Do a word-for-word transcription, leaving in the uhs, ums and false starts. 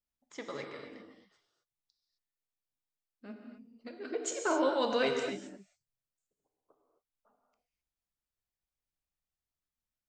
千葉だけどね。うん。千葉ほぼドイツ。